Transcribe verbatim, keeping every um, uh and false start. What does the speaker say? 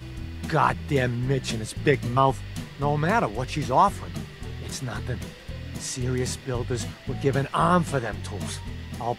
Goddamn Mitch and his big mouth. No matter what she's offering, it's nothing. Serious builders would give an arm for them tools. All